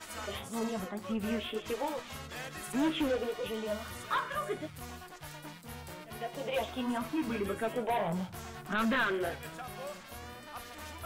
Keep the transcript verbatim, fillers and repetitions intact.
На небо такие вьющиеся волосы. Ничего бы не пожалела. А вдруг это... Тогда кудряшки мелкие были бы, как у барана. Правда, Анна?